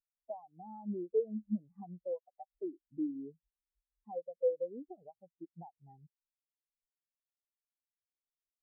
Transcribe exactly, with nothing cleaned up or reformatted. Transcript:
ก่อนหน้านี้ก็ยังเห็นทำตัวปกติดีใครจะไปรู้สึกว่าเขาคิดแบบนั้น